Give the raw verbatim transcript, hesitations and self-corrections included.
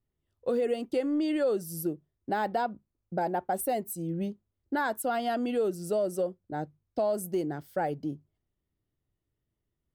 Ohere nke mmiri ozuzo na-adaba na pasentị iri, na-atụ anya mmiri ozuzo ọzọ na Tọsde na Fraịde.